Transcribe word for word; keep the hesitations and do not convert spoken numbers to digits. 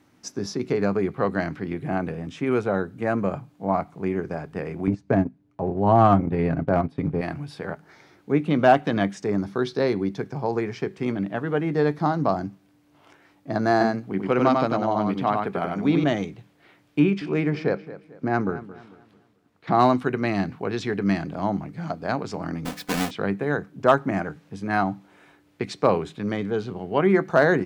It's the C K W program for Uganda, and she was our Gemba walk leader that day. We spent a long day in a bouncing van with Sarah. We came back the next day, and the first day we took the whole leadership team, and everybody did a Kanban. And then we, we put them up on the wall and we talked about it. And we made each leadership member column for demand. What is your demand? Oh my God, that was a learning experience right there. Dark matter is now exposed and made visible. What are your priorities?